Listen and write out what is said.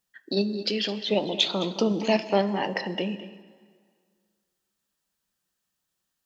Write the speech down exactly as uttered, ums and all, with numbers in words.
以你这种卷的程度，你再分完肯定